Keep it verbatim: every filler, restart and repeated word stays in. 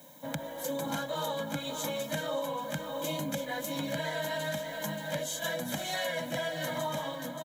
تو هوا پیچیده و این بی نظیره عشق توی دل